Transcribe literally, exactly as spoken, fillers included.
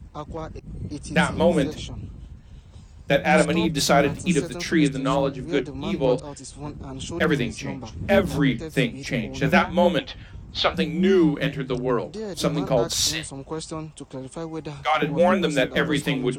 That moment that Adam and Eve decided to eat of the tree of the knowledge of good and evil, everything changed. Everything changed. At that moment, something new entered the world, something called sin. God had warned them that everything would